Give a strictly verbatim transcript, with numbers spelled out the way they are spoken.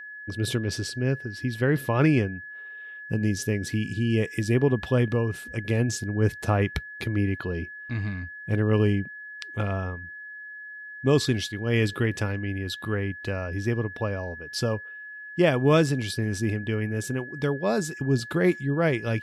Mister and Missus Smith is he's very funny and and these things. He he is able to play both against and with type comedically mm-hmm. in a really um, mostly interesting way. He has great timing. He has great. Uh, he's able to play all of it. So yeah, it was interesting to see him doing this, and it there was it was great. You're right. Like